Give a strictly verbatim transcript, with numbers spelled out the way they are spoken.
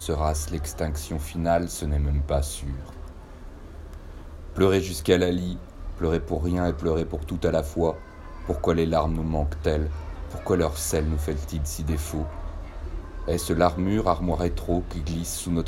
Sera-ce l'extinction finale, ce n'est même pas sûr. Pleurer jusqu'à la lie, pleurer pour rien et pleurer pour tout à la fois. Pourquoi les larmes nous manquent-elles? Pourquoi leur sel nous fait-il si défaut? Est-ce l'armure armoirée trop qui glisse sous notre